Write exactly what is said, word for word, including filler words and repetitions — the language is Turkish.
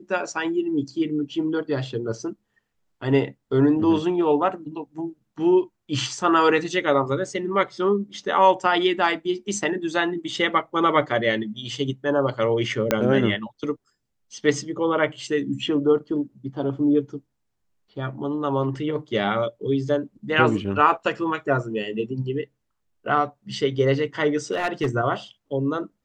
da sen yirmi iki, yirmi üç, yirmi dört yaşlarındasın. Hani önünde Hı hı. uzun yol var. Bu, bu, bu iş sana öğretecek adam zaten. Senin maksimum işte altı ay, yedi ay, bir, bir sene düzenli bir şeye bakmana bakar yani. Bir işe gitmene bakar o işi öğrenmen Aynen. yani. Oturup spesifik olarak işte üç yıl, dört yıl bir tarafını yırtıp şey yapmanın da mantığı yok ya. O yüzden Tabii biraz canım. rahat takılmak lazım yani. Dediğim gibi rahat bir şey, gelecek kaygısı herkeste var. Ondan